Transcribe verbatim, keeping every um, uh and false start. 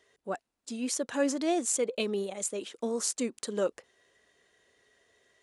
"What do you suppose it is?" said Emmy as they all stooped to look.